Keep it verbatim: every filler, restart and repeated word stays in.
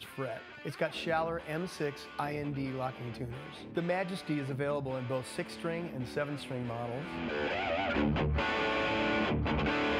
fret. It's got Schaller M six I N D locking tuners. The Majesty is available in both six string and seven string models.